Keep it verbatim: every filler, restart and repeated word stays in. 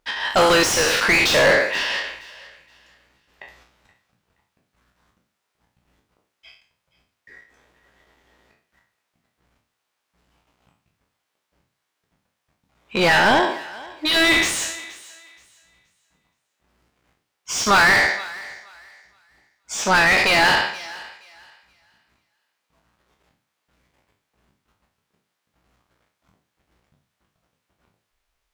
elusive creature. Yeah? Yikes. Smart. Smart, yeah.